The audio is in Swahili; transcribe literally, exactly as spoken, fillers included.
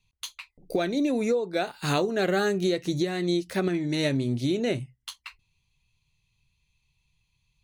Kwa nini uyoga hauna rangi ya kijani kama mimea mingine?